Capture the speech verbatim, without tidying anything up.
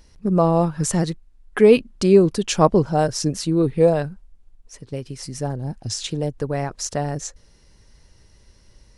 "Mamma has had a great deal to trouble her since you were here," said Lady Susanna, as she led the way upstairs.